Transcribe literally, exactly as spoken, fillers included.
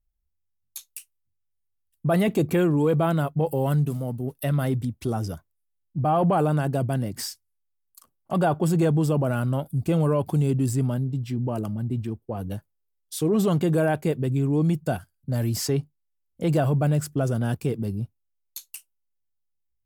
banye keke ruo ebe a na-akpọ Owando maọbụ M I B Plaza, baa ụgbọala na-aga Banex. Ọ ga-akwụsị gị ebe ụzọ gbara anọ nke nwere ọkụ na-eduzi ma ndị ji ụgbọala ma ndị ji ụkwụ aga. Soro ụzọ nke gara aka ekpe gị ruo mita narị ise, ị ga-ahụ Banex Plaza n'aka ekpe gị.